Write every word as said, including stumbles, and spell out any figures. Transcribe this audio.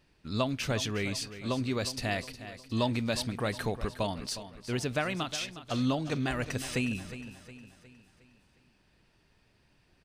long treasuries, long U S tech, long investment-grade corporate bonds. There is a very much a long America theme